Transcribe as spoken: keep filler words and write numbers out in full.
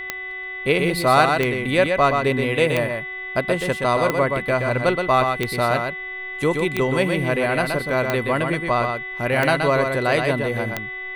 ਇਹ ਹਿਸਾਰ ਦੇ deer park ਦੇ ਨੇੜੇ ਹੈ ਅਤੇ ਸ਼ਤਾਵਰ ਵਾਟਿਕਾ ਹਰਬਲ ਪਾਰਕ, ਹਿਸਾਰ, ਜੋ ਕਿ ਦੋਵੇਂ ਹੀ ਹਰਿਆਣਾ ਸਰਕਾਰ ਦੇ ਵਣ ਵਿਭਾਗ, ਹਰਿਆਣਾ ਦੁਆਰਾ ਚਲਾਏ ਜਾਂਦੇ ਹਨ।